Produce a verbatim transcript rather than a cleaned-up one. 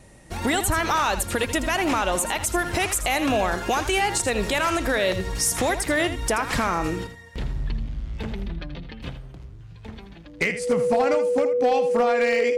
Real-time odds, predictive betting models, expert picks, and more. Want the edge? Then get on the grid. sports grid dot com. It's the final Football Friday